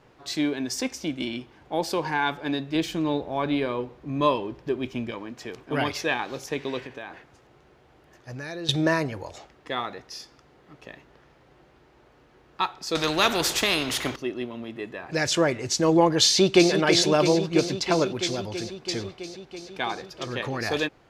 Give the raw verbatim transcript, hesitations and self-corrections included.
two and the sixty D also have an additional audio mode that we can go into. And right. what's that? Let's take a look at that. And that is manual. Got it. Okay. Ah, so the levels changed completely when we did that. That's right. It's no longer seeking, seeking a nice seeking, level. Seeking, you have to tell seeking, it which seeking, level to, to Got it. Okay. record so at. Then